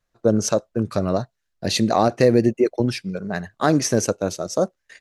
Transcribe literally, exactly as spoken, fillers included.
haklarını sattığın kanala. Ha şimdi A T V'de diye konuşmuyorum yani. Hangisine satarsan sat.